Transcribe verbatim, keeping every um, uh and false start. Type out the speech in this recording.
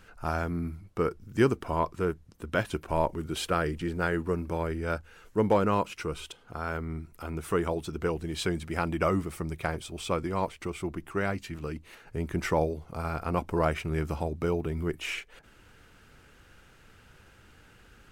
Um, but the other part, the the better part with the stage, is now run by uh, run by an arts trust, um, and the freehold of the building is soon to be handed over from the council. So the arts trust will be creatively in control uh, and operationally of the whole building, which